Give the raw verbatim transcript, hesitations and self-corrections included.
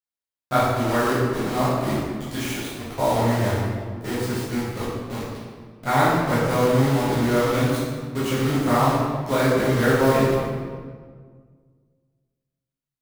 After work would not be judicious in following him, the existence of them, and by telling him all the new evidence which have been found, fled in their body.